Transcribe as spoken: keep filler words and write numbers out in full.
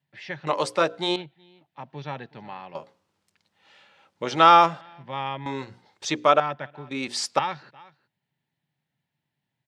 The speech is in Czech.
všechno ostatní a pořád je to málo. Možná vám připadá takový vztah